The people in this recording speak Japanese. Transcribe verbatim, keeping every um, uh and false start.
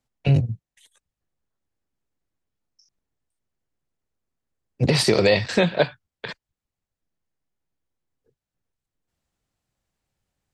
うん。ですよね。